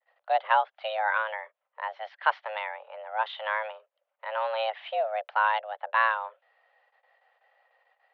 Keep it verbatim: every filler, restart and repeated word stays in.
Good health to your honor, as is customary in the Russian army, and only a few replied with a bow.